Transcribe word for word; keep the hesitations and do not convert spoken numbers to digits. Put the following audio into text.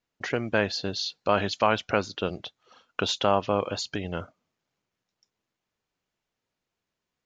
interim basis by his Vice President, Gustavo Espina.